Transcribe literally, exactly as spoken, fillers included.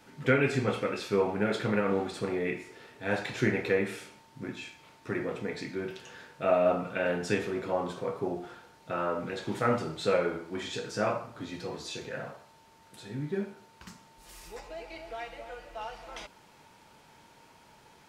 Don't know too much about this film. We know it's coming out on August twenty-eighth. It has Katrina Kaif, which pretty much makes it good. Um, and Saif Ali Khan is quite cool. Um, it's called Phantom, so we should check this out because you told us to check it out. So here we go.